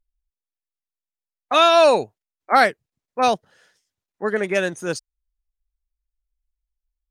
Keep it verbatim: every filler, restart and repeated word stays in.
Oh! Alright. Well, we're gonna get into this